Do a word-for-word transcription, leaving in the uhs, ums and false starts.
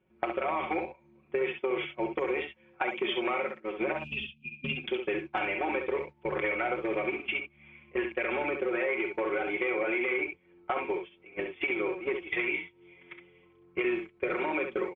Al trabajo de estos autores hay que sumar los grandes inventos del anemómetro por Leonardo da Vinci, el termómetro de aire por Galileo Galilei, ambos en el siglo dieciséis, el termómetro